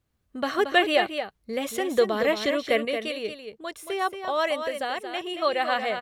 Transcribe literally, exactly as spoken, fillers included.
बहुत बढ़िया! लेसन दोबारा शुरू करने के लिए मुझसे अब और इंतज़ार नहीं हो रहा है।